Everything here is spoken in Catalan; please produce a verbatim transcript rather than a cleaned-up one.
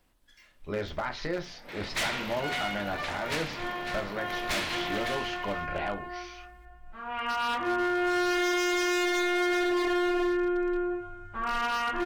Les basses estan molt amenaçades per l'expansió dels conreus.